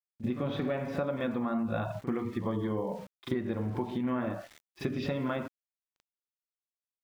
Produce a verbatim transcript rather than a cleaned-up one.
Di conseguenza la mia domanda, quello che ti voglio chiedere un pochino è se ti sei mai